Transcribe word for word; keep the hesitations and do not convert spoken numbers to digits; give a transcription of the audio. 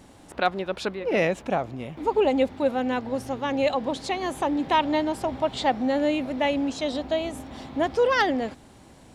Sprawnie to przebiega? Nie, sprawnie. W ogóle nie wpływa na głosowanie. Obostrzenia sanitarne no, są potrzebne, no i wydaje mi się, że to jest naturalne.